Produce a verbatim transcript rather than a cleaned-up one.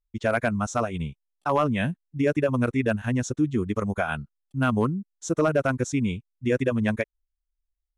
bicarakan masalah ini. Awalnya, dia tidak mengerti dan hanya setuju di permukaan. Namun, setelah datang ke sini, dia tidak menyangka